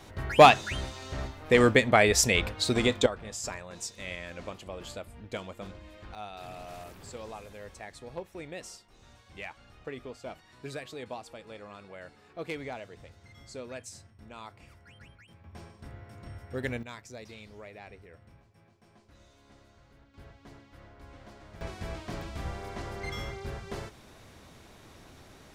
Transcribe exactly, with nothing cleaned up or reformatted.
But they were bitten by a snake, so they get darkness, silence, and a bunch of other stuff done with them. Uh, so a lot of their attacks will hopefully miss. Yeah, pretty cool stuff. There's actually a boss fight later on where, okay, we got everything. So let's knock, we're gonna knock Zidane right out of here.